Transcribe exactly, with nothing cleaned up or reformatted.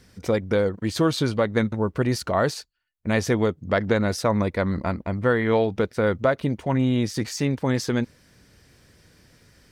It's like the resources back then were pretty scarce. And I say what back then, I sound like I'm I'm, I'm very old, but uh, back in twenty sixteen, twenty seventeen,